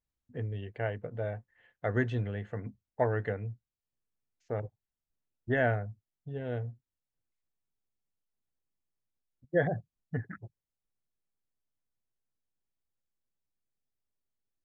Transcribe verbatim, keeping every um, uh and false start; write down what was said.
in the U K, but they're originally from Oregon. So yeah, yeah, yeah.